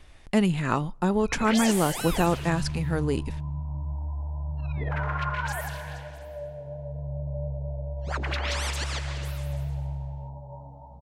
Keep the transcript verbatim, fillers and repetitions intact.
Anyhow, I will try my luck without asking her leave.